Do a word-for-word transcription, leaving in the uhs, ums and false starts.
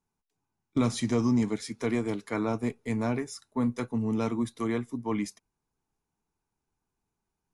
La ciudad universitaria de Alcalá de Henares cuenta con un largo historial futbolístico.